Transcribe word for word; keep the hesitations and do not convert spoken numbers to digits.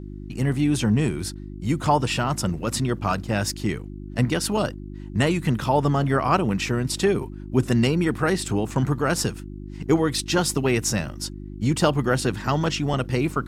Interviews or news, you call the shots on what's in your podcast queue. And guess what? Now you can call them on your auto insurance too with the Name Your Price tool from Progressive. It works just the way it sounds. You tell Progressive how much you want to pay for